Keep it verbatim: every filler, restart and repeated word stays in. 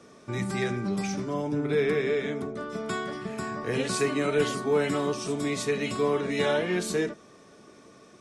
Diciendo su nombre, el Señor es bueno, su misericordia es eterna.